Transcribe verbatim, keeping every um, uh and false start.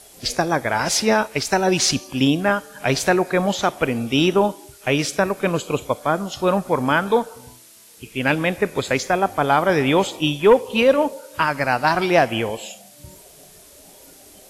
Ahí está la gracia, ahí está la disciplina, ahí está lo que hemos aprendido, ahí está lo que nuestros papás nos fueron formando. Y finalmente, pues ahí está la palabra de Dios. Y yo quiero agradarle a Dios.